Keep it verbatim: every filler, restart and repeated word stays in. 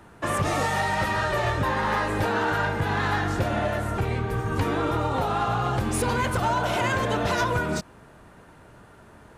So let's all hail the power of